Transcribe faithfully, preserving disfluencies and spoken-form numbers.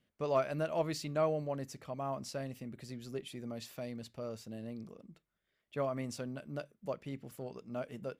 But like, and then obviously no one wanted to come out and say anything because he was literally the most famous person in England. Do you know what I mean? So no, no, like people thought that no, that